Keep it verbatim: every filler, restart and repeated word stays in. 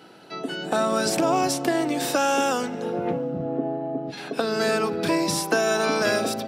I was lost and you found a little piece that I left